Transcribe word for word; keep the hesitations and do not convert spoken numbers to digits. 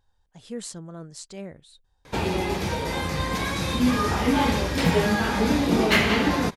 I hear someone on the stairs.